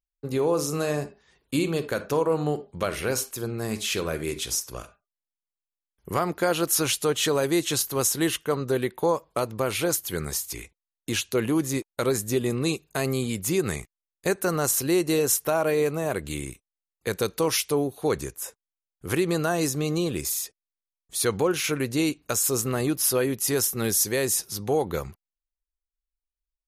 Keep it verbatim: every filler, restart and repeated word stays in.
грандиозное, имя которому божественное человечество. Вам кажется, что человечество слишком далеко от божественности, и что люди разделены, а не едины. Это наследие старой энергии. Это то, что уходит. Времена изменились. Все больше людей осознают свою тесную связь с Богом.